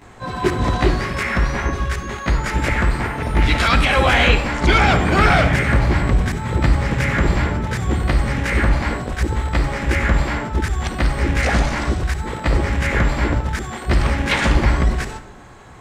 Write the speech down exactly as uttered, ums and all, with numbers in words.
You can't get away!